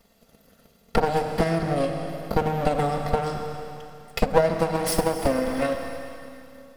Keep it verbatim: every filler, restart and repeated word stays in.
proiettarmi con un binocolo che guarda verso la terra.